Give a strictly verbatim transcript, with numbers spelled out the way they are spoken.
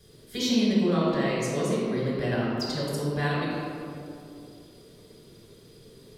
Fishing in the good old days, was it really better? To tell us all about it,